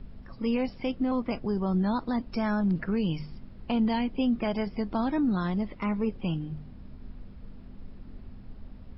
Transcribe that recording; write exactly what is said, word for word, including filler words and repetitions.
Clear signal that we will not let down Greece, and I think that is the bottom line of everything.